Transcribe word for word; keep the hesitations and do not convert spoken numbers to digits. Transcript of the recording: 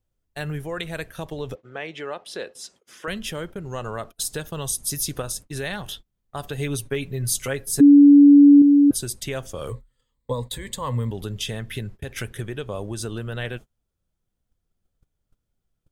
And we've already had a couple of major upsets. French Open runner-up Stefanos Tsitsipas is out after he was beaten in straight sets versus Tiafoe, while two-time Wimbledon champion Petra Kvitova was eliminated.